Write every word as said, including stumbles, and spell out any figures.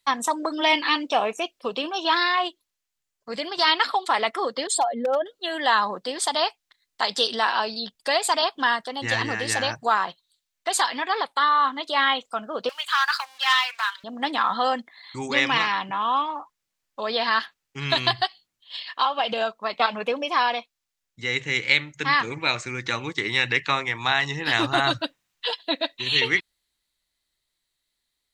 Làm xong bưng lên ăn, trời ơi, cái hủ tiếu nó dai, hủ tiếu nó dai, nó không phải là cái hủ tiếu sợi lớn như là hủ tiếu Sa Đéc. Tại chị là ở kế Sa Đéc mà, cho nên chị Dạ ăn hủ dạ tiếu Sa Đéc dạ. hoài. Cái sợi nó rất là to, nó dai, còn cái hủ tiếu Mỹ Tho nó không dai bằng, nhưng mà nó nhỏ hơn. Gu Nhưng em á. mà nó... Ủa vậy hả? Ừ. Ờ vậy được, vậy chọn hủ tiếu Mỹ Tho đi Vậy thì em tin ha. tưởng vào sự lựa chọn của chị nha, để coi ngày mai như thế nào ha. Vậy thì quyết